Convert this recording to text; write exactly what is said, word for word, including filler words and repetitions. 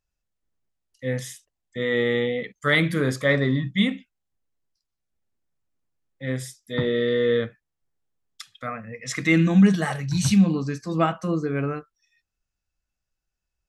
Este, Praying to the Sky de Lil Peep. Este, espérame, es que tienen nombres larguísimos los de estos vatos, de verdad.